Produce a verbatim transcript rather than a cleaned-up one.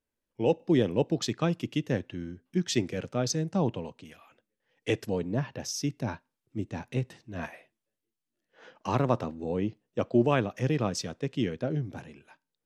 Loppujen lopuksi kaikki kiteytyy yksinkertaiseen tautologiaan. Et voi nähdä sitä, mitä et näe. Arvata voi ja kuvailla erilaisia tekijöitä ympärillä,